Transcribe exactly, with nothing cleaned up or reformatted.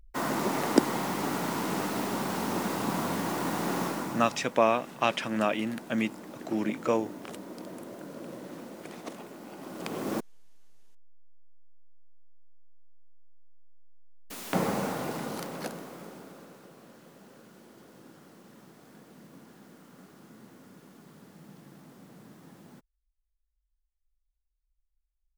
Ngakchiapa aa ṭhang nain a mit a ku rih ko.